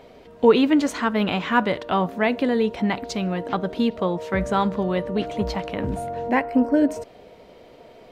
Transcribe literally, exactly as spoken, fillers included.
Or even just having a habit of regularly connecting with other people, for example with weekly check-ins. That concludes